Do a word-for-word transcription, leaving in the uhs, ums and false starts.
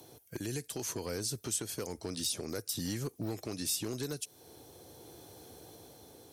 L'électrophorèse peut se faire en conditions natives ou en conditions dénaturées.